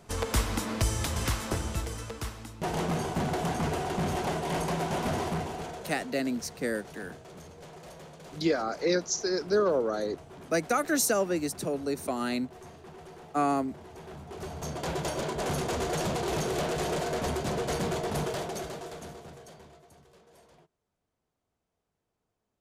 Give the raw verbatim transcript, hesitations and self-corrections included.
Kat Dennings' character. Yeah, it's it, they're all right. Like Doctor Selvig is totally fine. Um,